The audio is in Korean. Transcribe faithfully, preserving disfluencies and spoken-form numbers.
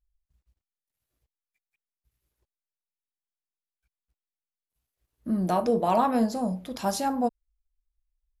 음, 나도 말하면서 또 다시 한번